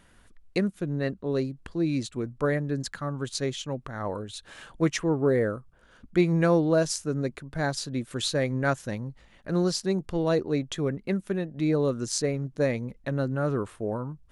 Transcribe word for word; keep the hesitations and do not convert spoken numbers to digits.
infinitely pleased with Brandon's conversational powers, which were rare, being no less than the capacity for saying nothing and listening politely to an infinite deal of the same thing in another form.